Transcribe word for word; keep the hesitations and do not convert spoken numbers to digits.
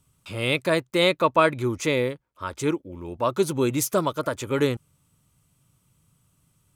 हें काय तें कपाट घेवचें हाचेर उलोवपाकच भंय दिसता म्हाका ताचेकडेन.